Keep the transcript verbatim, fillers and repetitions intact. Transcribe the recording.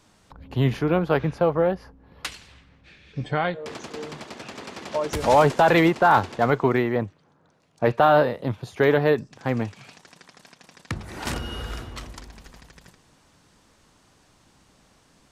Can you shoot him so I can self-res? You try. Oh, ahí está arribita. Ya me cubrí bien. Ahí está, straight ahead, Jaime.